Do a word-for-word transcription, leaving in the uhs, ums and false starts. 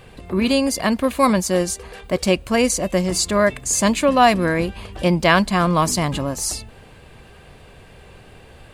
readings and performances that take place at the historic Central Library in downtown Los Angeles.